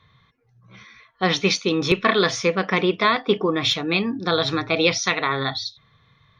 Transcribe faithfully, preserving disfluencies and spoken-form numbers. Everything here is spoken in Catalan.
Es distingí per la seva caritat i coneixement de les matèries sagrades.